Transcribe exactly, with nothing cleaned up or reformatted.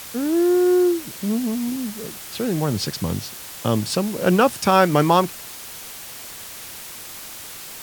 Mm-hmm. Certainly more than six months. Um, some enough time. My mom